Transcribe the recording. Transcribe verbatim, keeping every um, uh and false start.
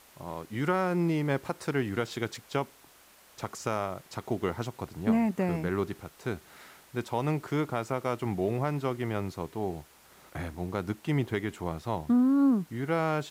어, 유라님의 파트를 유라 씨가 직접 작사, 작곡을 하셨거든요. 네, 네. 그 멜로디 파트. 근데 저는 그 가사가 좀 몽환적이면서도 에, 뭔가 느낌이 되게 좋아서 음. 유라